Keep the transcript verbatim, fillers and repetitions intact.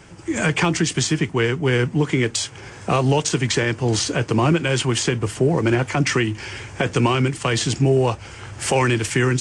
uh, country-specific. We're, we're looking at uh, lots of examples at the moment. And as we've said before, I mean, our country at the moment faces more foreign interference